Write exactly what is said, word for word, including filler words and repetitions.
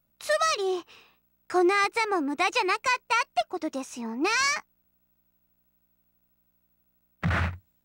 つまりこのあざも無駄じゃなかったってことですよね。